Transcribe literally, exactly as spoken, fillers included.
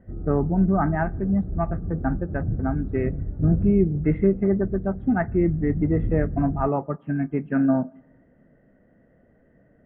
তো বন্ধু, আমি আরেকটা জিনিস তোমার কাছ থেকে জানতে চাচ্ছিলাম যে তুমি কি দেশে থেকে যেতে চাচ্ছ নাকি বি- বিদেশে কোনো ভালো অপরচুনিটির জন্য?